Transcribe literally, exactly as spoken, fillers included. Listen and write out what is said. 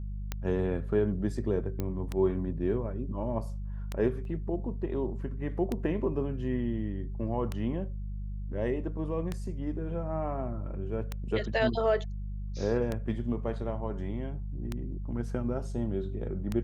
É, foi a bicicleta que o meu avô me deu, aí, nossa. Aí eu fiquei pouco, te... eu fiquei pouco tempo andando de... com rodinha, aí depois logo em seguida já, já, já pedi, pro... é, pedi pro meu pai tirar a rodinha e comecei a andar assim mesmo, que era